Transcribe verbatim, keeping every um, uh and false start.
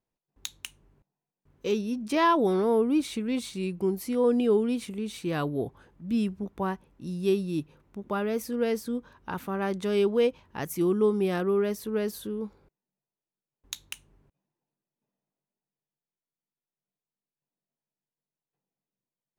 Èyí jẹ́ àwòrán oríṣiríṣi igun tí ó ní oríṣiríṣi àwọ̀ bíi pupa, ìyeyè, pupa rẹ́súrẹ́sú, afarajọ ewé àti olómi aró rẹ́súrẹ́sú.